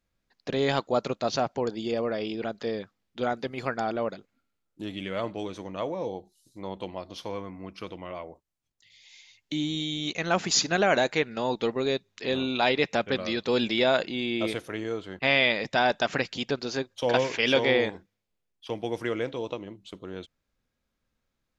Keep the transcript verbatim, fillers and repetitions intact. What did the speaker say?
tres a cuatro tazas por día por ahí durante, durante mi jornada laboral. ¿Y equilibras un poco eso con agua o no tomas, no se debe mucho tomar agua? Y en la oficina la verdad que no, doctor, porque No, el aire está que la- prendido todo el día y hace frío, sí. eh, está, está fresquito, entonces ¿Sos, café lo que... sos, sos un poco friolento vos también, se podría decir.